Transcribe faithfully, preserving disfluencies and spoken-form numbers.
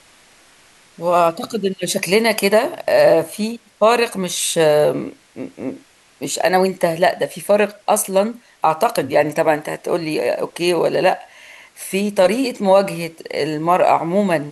واعتقد ان شكلنا كده آه، في فارق، مش آه، م- م- مش انا وانت، لا ده في فارق اصلا. اعتقد يعني، طبعا انت هتقول لي اوكي ولا لا، في طريقة مواجهة المرأة عموما